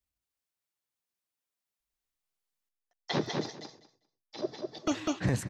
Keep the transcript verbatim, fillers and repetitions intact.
Es